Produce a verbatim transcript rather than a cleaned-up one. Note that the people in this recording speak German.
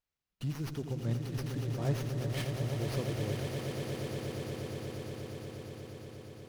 Dieses Dokument ist für die meisten Menschen von großer Bedeutung.